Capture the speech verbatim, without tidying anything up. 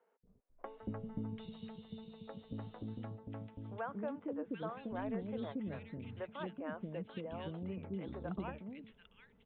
Welcome to the Songwriter Connection, the podcast that delves deep into the art